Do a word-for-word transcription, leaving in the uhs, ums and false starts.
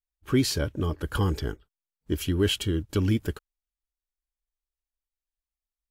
preset, not the content. If you wish to delete the